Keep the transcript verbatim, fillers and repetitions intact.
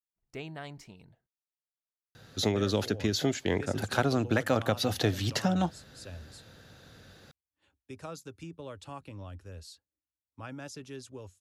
Dass man das auf der P S fünf spielen kann. Da gerade so ein Blackout gab es auf der Vita noch. Because the people are talking like this, my messages will